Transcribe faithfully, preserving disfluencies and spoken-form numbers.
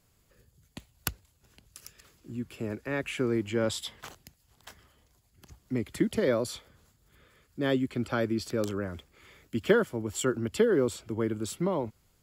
you can actually just make two tails. Now you can tie these tails around. Be careful with certain materials, the weight of the snow